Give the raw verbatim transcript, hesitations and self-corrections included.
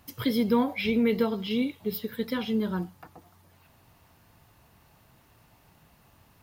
Vice-président: Jigmé Dorji, le secrétaire général.